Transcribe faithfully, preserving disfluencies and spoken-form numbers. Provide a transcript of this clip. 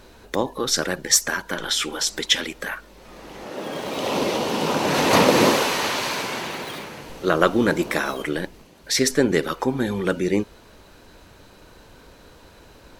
poco sarebbe stata la sua specialità. La laguna di Caorle si estendeva come un labirinto